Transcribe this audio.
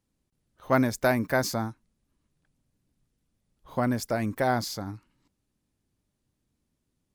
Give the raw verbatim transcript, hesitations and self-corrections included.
Juan está en casa. Juan está en casa.